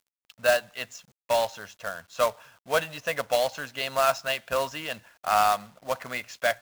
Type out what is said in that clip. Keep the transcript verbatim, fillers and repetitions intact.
that it's Balser's turn. So what did you think of Balser's game last night, Pilsy, and um, what can we expect